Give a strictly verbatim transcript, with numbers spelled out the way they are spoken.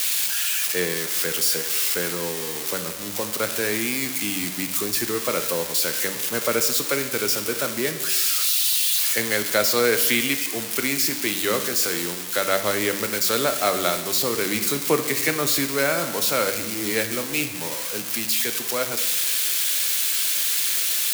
eh, per se. Pero bueno, es un contraste ahí y Bitcoin sirve para todos. O sea que me parece súper interesante también. En el caso de Philip, un príncipe, y yo, que se dio un carajo ahí en Venezuela, hablando sobre Bitcoin, porque es que nos sirve a ambos, ¿sabes? Y es lo mismo, el pitch que tú puedes hacer.